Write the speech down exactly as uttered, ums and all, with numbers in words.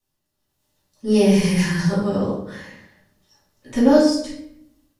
Yeah, well, the most